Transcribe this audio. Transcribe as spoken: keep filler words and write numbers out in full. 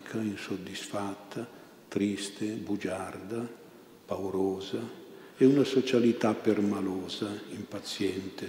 insoddisfatta, triste, bugiarda, paurosa, e una socialità permalosa, impaziente,